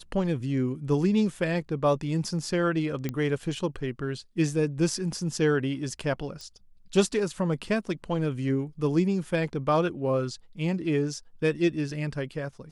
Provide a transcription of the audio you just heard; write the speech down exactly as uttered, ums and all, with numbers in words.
point of view, the leading fact about the insincerity of the great official papers is that this insincerity is capitalist. Just as from a Catholic point of view, the leading fact about it was, and is, that it is anti-Catholic.